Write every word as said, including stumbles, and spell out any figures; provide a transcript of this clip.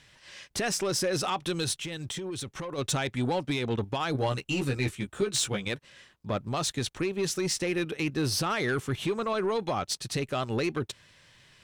Tesla says Optimus Gen two is a prototype. You won't be able to buy one even if you could swing it. But Musk has previously stated a desire for humanoid robots to take on labor.